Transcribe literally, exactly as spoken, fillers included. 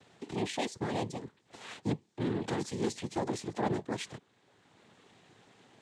шесть ноль один. То есть есть у тебя до свидания почта.